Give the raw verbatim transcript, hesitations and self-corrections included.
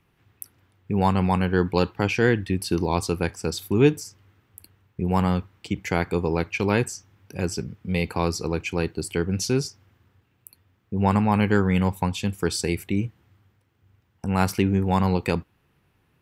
We want to monitor blood pressure due to loss of excess fluids. We want to keep track of electrolytes as it may cause electrolyte disturbances. We want to monitor renal function for safety. And lastly, we want to look at